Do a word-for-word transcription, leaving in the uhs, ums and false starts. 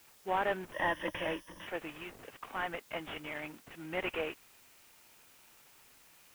WADEMS advocates for the use of climate engineering to mitigate